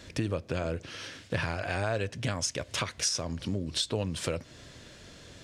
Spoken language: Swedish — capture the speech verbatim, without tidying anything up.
Att det här, det här är ett ganska tacksamt motstånd för att